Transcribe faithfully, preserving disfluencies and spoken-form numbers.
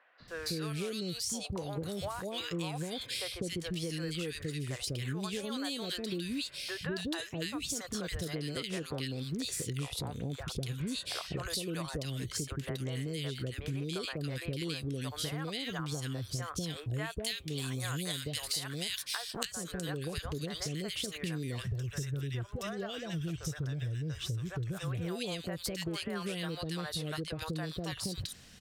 Aujourd'hui aussi pour grand froid et vent. Cet épisode neigeux est prévu jusqu'à mi-journée. On attend de huit à huit centimètres de neige, localement dix jusqu'en Picardie. Alors sur le littoral, c'est plutôt de la neige et de la pluie mêlée, comme à Calais et Boulogne-sur-Mer, bizarrement Saint-Quentin, Étaples, mais rien d'Arc-en-Mer. À Saint-Quentin-de-Vert, Prodence, la neige s'accumule. Dans cette vallée de Cornouailles, la région de Saint-Omer, la neige s'ajoute vers Bordeaux. On constate des congés, notamment sur la départementale trente.